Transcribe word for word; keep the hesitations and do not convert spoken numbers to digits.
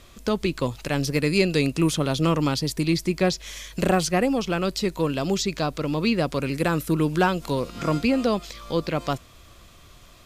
tópico, transgrediendo incluso las normas estilísticas, rasgaremos la noche con la música promovida por el Gran Zulu Blanco, rompiendo otra paz